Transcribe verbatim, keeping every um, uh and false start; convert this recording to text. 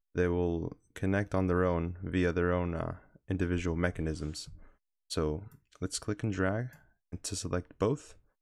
they will connect on their own via their own uh, individual mechanisms. So let's click and drag and to select both.